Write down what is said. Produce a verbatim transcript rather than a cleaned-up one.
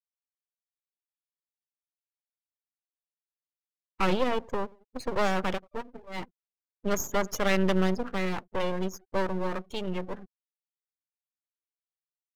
Oh iya itu, terus juga kadang-kadang kayak nge-search random aja kayak playlist for working gitu.